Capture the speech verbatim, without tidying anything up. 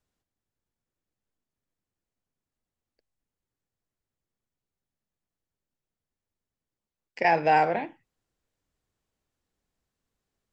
Cadabra.